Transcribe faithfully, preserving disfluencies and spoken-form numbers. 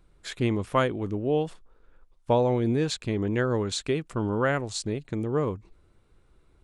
came a fight with a wolf. Following this came a narrow escape from a rattlesnake in the road.